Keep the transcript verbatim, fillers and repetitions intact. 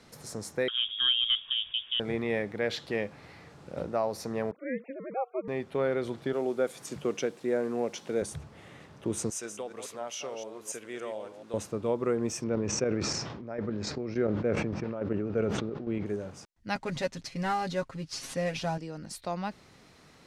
sam stek linije, greške, dao sam njemu i to je rezultiralo u deficitu od četiri jedan i nula četrdeset. Tu sam se dobro snašao, servirao dosta dobro i mislim da mi je servis najbolje služio, definitivno najbolji udarac u igri danas. Nakon četvrtfinala Đoković se žalio na stomak.